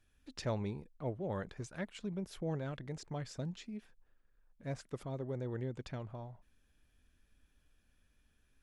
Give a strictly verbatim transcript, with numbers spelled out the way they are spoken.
You tell me a warrant has actually been sworn out against my son, Chief? Asked the father when they were near the town hall.